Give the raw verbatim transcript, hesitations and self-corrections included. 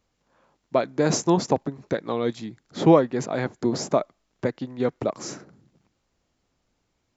but there's no stopping technology so I guess I have to start packing ear plugs